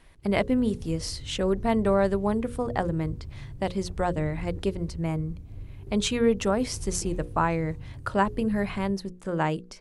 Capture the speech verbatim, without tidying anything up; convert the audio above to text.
And Epimetheus showed Pandora the wonderful element that his brother had given to men, and she rejoiced to see the fire, clapping her hands with delight.